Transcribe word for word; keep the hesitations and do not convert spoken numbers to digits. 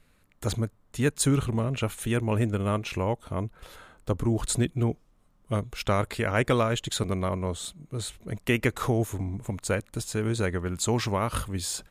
dass man die Zürcher Mannschaft viermal hintereinander schlagen kann, da braucht es nicht nur eine starke Eigenleistung, sondern auch noch ein Entgegenkommen vom, vom Z S C, würde ich sagen. Weil so schwach, wie es